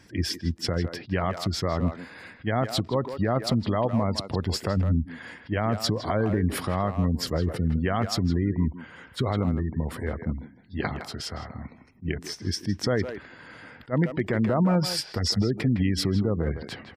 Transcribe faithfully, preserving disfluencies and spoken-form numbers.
ist die Zeit, Ja zu sagen. Ja zu Gott, Ja zum Glauben als Protestanten, Ja zu all den Fragen und Zweifeln, Ja zum Leben, zu allem Leben auf Erden, Ja zu sagen. Jetzt ist die Zeit. Damit begann damals das Wirken Jesu in der Welt.